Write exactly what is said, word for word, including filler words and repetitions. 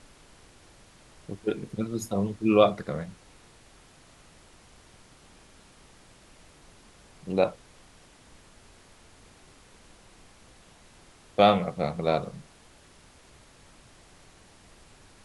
وفي في ناس بتستخدمه طول الوقت كمان. لا. فاهمك فاهمك، لا لا.